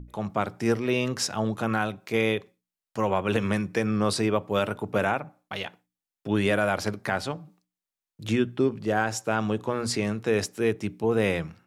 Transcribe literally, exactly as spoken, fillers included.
compartir links a un canal que probablemente no se iba a poder recuperar. Vaya, pudiera darse el caso. YouTube ya está muy consciente de este tipo de,